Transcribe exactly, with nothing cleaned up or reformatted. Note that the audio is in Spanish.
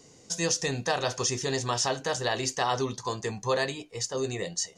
de ostentar las posiciones más altas de la lista Adult Contemporary estadounidense.